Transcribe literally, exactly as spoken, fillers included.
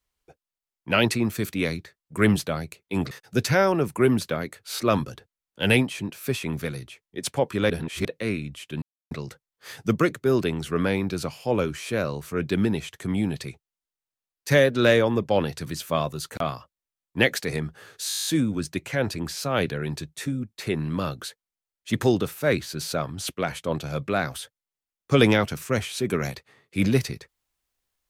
nineteen fifty-eight, Grimsdyke, England. The town of Grimsdyke slumbered, an ancient fishing village. Its population had aged and dwindled. The brick buildings remained as a hollow shell for a diminished community. Ted lay on the bonnet of his father's car. Next to him, Sue was decanting cider into two tin mugs. She pulled a face as some splashed onto her blouse. Pulling out a fresh cigarette, he lit it.